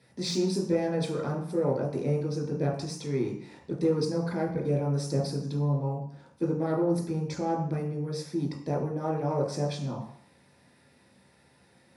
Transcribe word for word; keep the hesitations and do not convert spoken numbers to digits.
The sheaves of banners were unfurled at the angles of the baptistery, but there was no carpet yet on the steps of the Duomo, for the marble was being trodden by numerous feet that were not at all exceptional.